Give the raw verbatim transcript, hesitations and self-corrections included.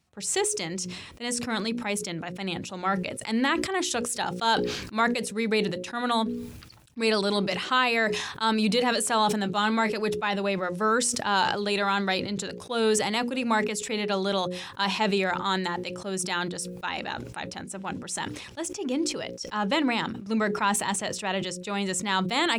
persistent than is currently priced in by financial markets. And that kind of shook stuff up. Markets re-rated the terminal rate a little bit higher. Um, you did have it sell off in the bond market, which, by the way, reversed uh, later on right into the close. And equity markets traded a little uh, heavier on that. They closed down just by about five-tenths of one percent. Let's dig into it. Uh, Ben Ram, Bloomberg Cross Asset Strategist, joins us now. Ben, I